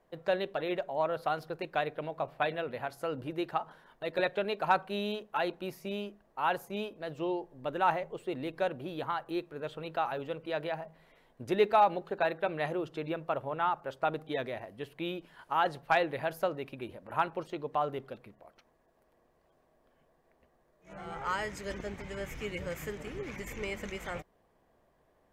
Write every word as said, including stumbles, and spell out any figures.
दल ने परेड और सांस्कृतिक कार्यक्रमों का फाइनल रिहर्सल भी देखा। कलेक्टर ने कहा कि आईपीसी आरसी में जो बदला है उसे लेकर भी यहां एक प्रदर्शनी का आयोजन किया गया है। जिले का मुख्य कार्यक्रम नेहरू स्टेडियम पर होना प्रस्तावित किया गया है, जिसकी आज फाइल रिहर्सल देखी गई है। बुरहानपुर से गोपाल देवकर की रिपोर्ट। आज गणतंत्र दिवस की रिहर्सल थी जिसमें सभी